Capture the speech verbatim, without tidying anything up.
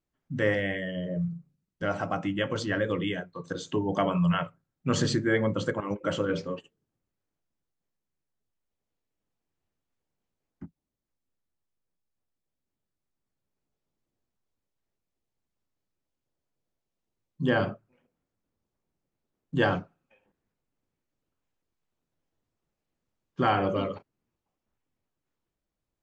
de, de la zapatilla, pues ya le dolía, entonces tuvo que abandonar. No sé si te encontraste con algún caso de estos. Ya, ya, claro, claro.